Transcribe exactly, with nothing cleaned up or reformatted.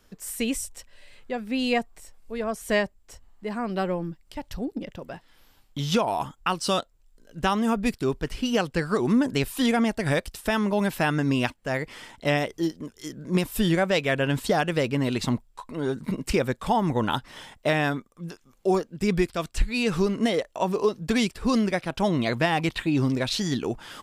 Sist, jag vet och jag har sett, det handlar om kartonger, Tobbe. Ja, alltså Danny har byggt upp ett helt rum, det är fyra meter högt, fem gånger fem meter eh, i, i, med fyra väggar där den fjärde väggen är liksom eh, tv-kamerorna. Eh, och det är byggt av, trehundra, nej, av drygt hundra kartonger, väger trehundra kilo.